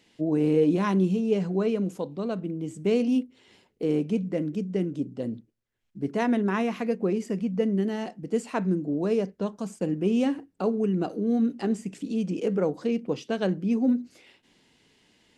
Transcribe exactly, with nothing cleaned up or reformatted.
ويعني هي هواية مفضلة بالنسبة لي آه، جدا جدا جدا. بتعمل معايا حاجة كويسة جدا، ان انا بتسحب من جوايا الطاقة السلبية اول ما اقوم امسك في ايدي ابرة وخيط واشتغل بيهم.